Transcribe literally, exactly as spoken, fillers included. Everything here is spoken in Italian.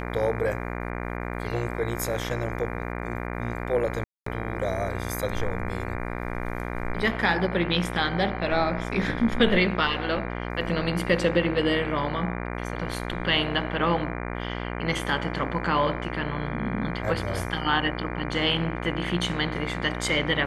ottobre, che comunque inizia a scendere un po', un po' la temperatura e si sta diciamo bene. È già caldo per i miei standard, però sì, potrei farlo. Infatti non mi dispiacerebbe rivedere Roma, che è stata stupenda, però in estate è troppo caotica, non, non ti puoi eh spostare, troppa gente, difficilmente riesci ad accedere